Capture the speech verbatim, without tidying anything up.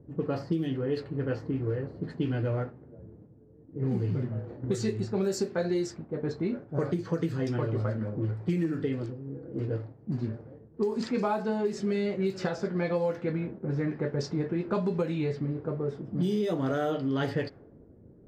एक सौ अस्सी में जो है इसकी कैपेसिटी जो है साठ मेगावाट हो गई। इससे इसका मतलब इससे पहले इसकी कैपेसिटी चालीस पैंतालीस मेगावाट तीन यूनिटें मतलब जी। तो इसके बाद इसमें ये छियासठ मेगावाट की अभी प्रेजेंट कैपेसिटी है, तो ये कब बढ़ी है इसमें, ये कब? ये हमारा लाइफ